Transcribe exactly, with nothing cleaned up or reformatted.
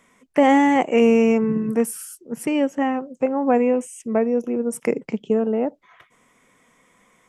Ta- em, des- sí, o sea, tengo varios, varios libros que, que quiero leer.